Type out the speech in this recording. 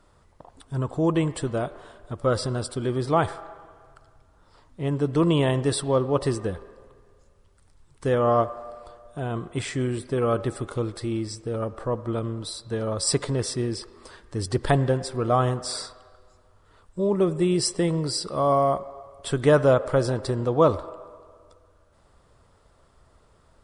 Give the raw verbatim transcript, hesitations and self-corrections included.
And according to that, a person has to live his life. In the dunya, in this world, what is there? There are um, issues, there are difficulties, there are problems, there are sicknesses, there's dependence, reliance. All of these things are together present in the world.